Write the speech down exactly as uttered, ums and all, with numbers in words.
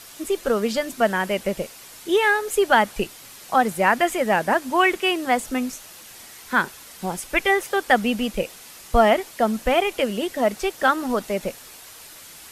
सी provisions बना देते थे। ये आम सी बात थी। और ज़्यादा से ज़्यादा गोल्ड के इन्वेस्टमेंट्स। हाँ, हॉस्पिटल्स तो तभी भी थे, पर कंपैरेटिवली खर्चे कम होते थे।